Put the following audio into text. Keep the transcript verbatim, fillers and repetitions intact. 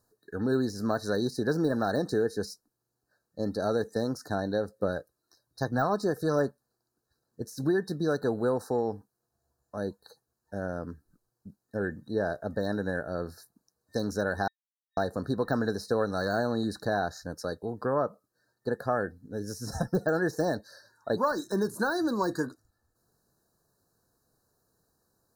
or movies as much as I used to. It doesn't mean I'm not into it, it's just into other things, kind of. But technology, I feel like it's weird to be like a willful, like, um, or yeah, abandoner of things that are happening in life. When people come into the store and they're like, I only use cash, and it's like, well, grow up, get a card. Like, this is, I don't understand. Like, right, and it's not even like a.